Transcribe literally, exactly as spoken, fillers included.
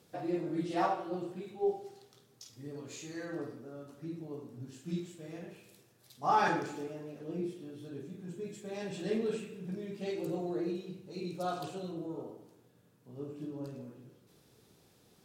Be able to reach out to those people, be able to share with the people who speak Spanish. My understanding, at least, is that if you can speak Spanish and English, you can communicate with over eighty, eighty-five percent of the world with those two languages.